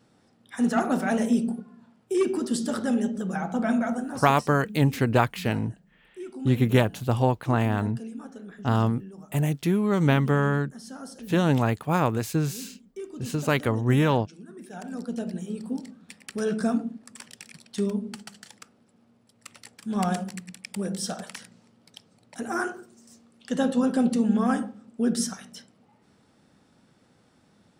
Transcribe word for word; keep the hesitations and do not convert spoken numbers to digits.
حنتعرف على إيكو. إيكو تستخدم للطباعة. طبعا بعض الناس proper introduction. You could get to the whole clan. Um, and I do remember feeling like, wow, this is this is like a real. Welcome to my website. الآن كتبت welcome to my website.